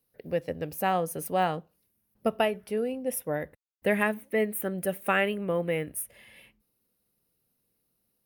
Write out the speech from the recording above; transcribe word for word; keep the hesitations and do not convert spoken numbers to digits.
within themselves as well. But by doing this work, there have been some defining moments